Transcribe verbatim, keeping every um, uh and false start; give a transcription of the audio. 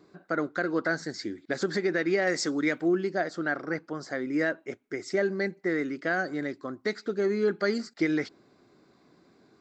para un cargo tan sensible. La Subsecretaría de Seguridad Pública es una responsabilidad especialmente delicada y en el contexto que vive el país, quien le